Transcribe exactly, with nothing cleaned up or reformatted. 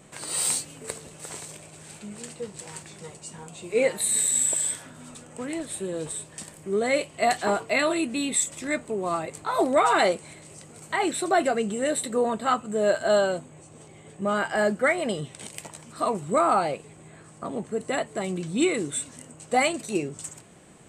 Next time she it's what is this? Le uh, L E D strip light. Oh right. Hey, somebody got me this to go on top of the uh, my uh, granny. All right. I'm gonna put that thing to use. Thank you.